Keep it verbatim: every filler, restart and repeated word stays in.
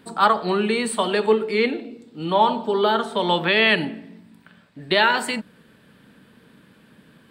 are only soluble in non-polar solvent. Dash is